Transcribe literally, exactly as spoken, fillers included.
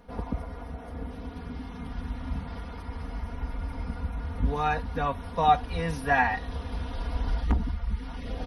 What the fuck is that?